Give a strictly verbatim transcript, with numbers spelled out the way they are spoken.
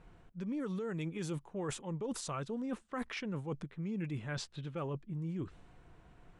The mere learning is, of course, on both sides only a fraction of what the community has to develop in the youth.